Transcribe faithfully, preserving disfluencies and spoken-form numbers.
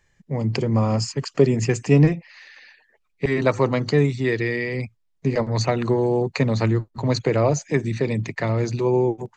o entre más experiencias tiene, eh, la forma en que digiere, digamos, algo que no salió como esperabas es diferente. Cada vez lo,